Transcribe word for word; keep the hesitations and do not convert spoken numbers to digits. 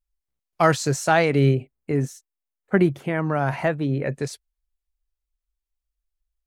our society is pretty camera heavy at this